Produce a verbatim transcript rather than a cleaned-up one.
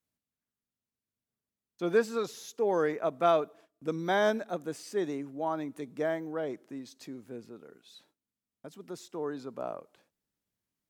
So this is a story about the men of the city wanting to gang rape these two visitors. That's what the story's about.